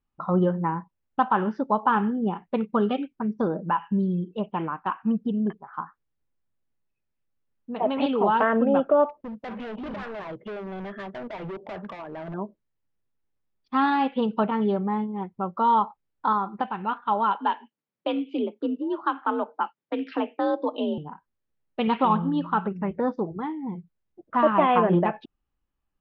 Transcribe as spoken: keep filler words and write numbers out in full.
เขาเยอะนะแต่ป่านรู้สึกว่าปามี่อ่ะเป็นคนเล่นคอนเสิร์ตแบบมีเอกลักษณ์อะมีกิมมิคอะค่ะไม่แต่เพลไม่ไม่รู้ว่างของปาล์มคุณแบบนี่ก็คุณเป็นเพลงที่ดังหลายเพลงเลยนะคะตั้งแต่ยุคก่อนๆแล้วเนาะใช่เพลงเขาดังเยอะมากแล้วก็เอ่อแต่ป่านว่าเขาอ่ะแบบเป็นศิลปินที่มีความตลกแบบเป็นคาแรคเตอร์ตัวเองอ่ะเป็นนักร้ออืงที่มีความเป็นคาแรคเตอร์มสูงมากใช่ค่ะเขาใจเหมือนแบบหรือแบบ